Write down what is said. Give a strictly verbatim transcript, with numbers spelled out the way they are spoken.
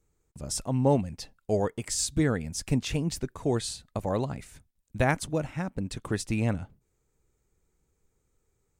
of us, a moment or experience can change the course of our life. That's what happened to Christiana.